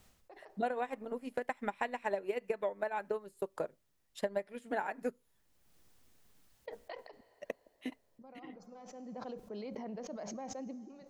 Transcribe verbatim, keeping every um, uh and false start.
مره واحد منوفي فتح محل حلويات، جاب عمال عندهم السكر عشان ما ياكلوش من عنده. مرة واحدة اسمها ساندي دخلت كلية هندسة بقى اسمها ساندي محمد